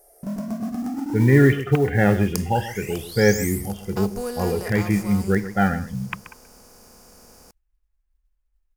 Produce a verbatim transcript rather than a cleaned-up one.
The nearest courthouses and hospital, Fairview Hospital, are located in Great Barrington.